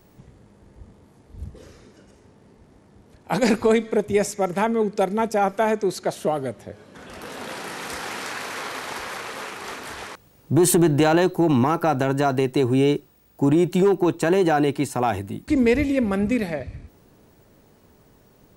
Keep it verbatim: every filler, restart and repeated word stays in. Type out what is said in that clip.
अगर कोई प्रतिस्पर्धा में उतरना चाहता है तो उसका स्वागत है। विश्वविद्यालय को मां का दर्जा देते हुए कुरीतियों को चले जाने की सलाह दी कि मेरे लिए मंदिर है,